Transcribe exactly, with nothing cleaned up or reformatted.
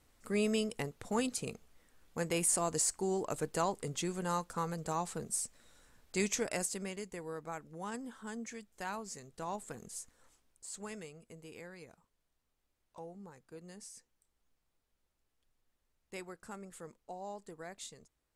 screaming and pointing when they saw the school of adult and juvenile common dolphins. Dutra estimated there were about one hundred thousand dolphins swimming in the area. Oh my goodness. They were coming from all directions.